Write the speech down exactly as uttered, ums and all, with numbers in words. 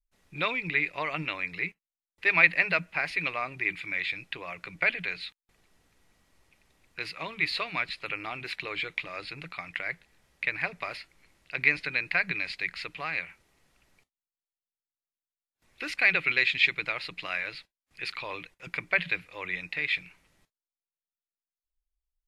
Knowingly or unknowingly, they might end up passing along the information to our competitors. There's only so much that a non-disclosure clause in the contract can help us against an antagonistic supplier. This kind of relationship with our suppliers is called a competitive orientation.